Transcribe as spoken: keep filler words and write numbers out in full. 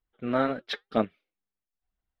чыккан.